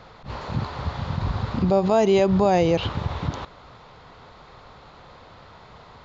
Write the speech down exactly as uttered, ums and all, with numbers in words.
бавария байер